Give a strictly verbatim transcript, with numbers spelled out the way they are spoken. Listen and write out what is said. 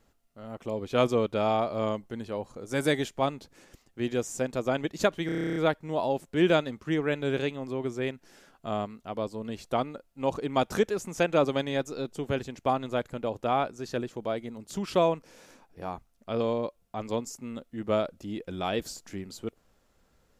Ja, glaube ich. Also da äh, bin ich auch sehr, sehr gespannt, wie das Center sein wird. Ich habe es, wie gesagt, nur auf Bildern im Pre-Rendering und so gesehen, ähm, aber so nicht. Dann noch in Madrid ist ein Center, also wenn ihr jetzt äh, zufällig in Spanien seid, könnt ihr auch da sicherlich vorbeigehen und zuschauen. Ja, also ansonsten über die Livestreams wird